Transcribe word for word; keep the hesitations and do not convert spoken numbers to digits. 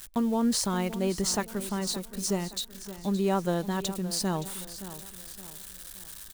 On one side lay the sacrifice of Cosette, on the other that of himself.